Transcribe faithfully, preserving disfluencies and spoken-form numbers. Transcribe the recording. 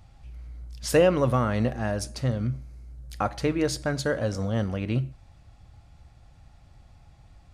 Sam Levine as Tim, Octavia Spencer as Landlady,